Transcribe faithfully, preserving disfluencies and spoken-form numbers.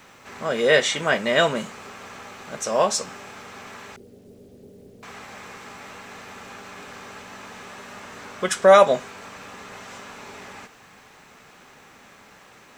Oh yeah, she might nail me. That's awesome. Which problem?